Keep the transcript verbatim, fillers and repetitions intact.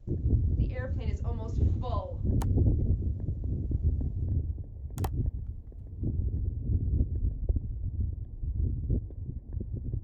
The airplane is almost full.